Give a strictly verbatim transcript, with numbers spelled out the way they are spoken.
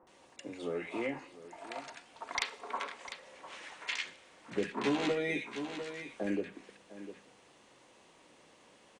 So here. The pulley and the, and the